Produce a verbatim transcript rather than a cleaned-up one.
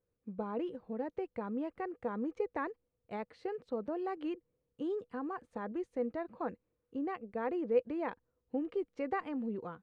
ᱵᱟᱹᱲᱤᱡ ᱦᱚᱨᱟᱛᱮ ᱠᱟᱹᱢᱤᱭᱟᱠᱟᱱ ᱠᱟᱹᱢᱤ ᱪᱮᱛᱟᱱ ᱮᱠᱥᱮᱱ ᱥᱚᱫᱚᱨ ᱞᱟᱹᱜᱤᱫ ᱤᱧ ᱟᱢᱟᱜ ᱥᱟᱨᱵᱷᱤᱥ ᱥᱮᱱᱴᱟᱨ ᱠᱷᱚᱱ ᱤᱧᱟᱹᱜ ᱜᱟᱹᱰᱤ ᱨᱮᱡ ᱨᱮᱭᱟᱜ ᱦᱩᱢᱠᱤ ᱪᱮᱫᱟᱜ ᱮᱢ ᱦᱩᱭᱩᱜᱼᱟ ?